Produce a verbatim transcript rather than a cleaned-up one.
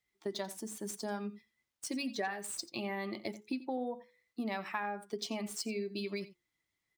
the justice system to be just. And if people, you know, have the chance to be re-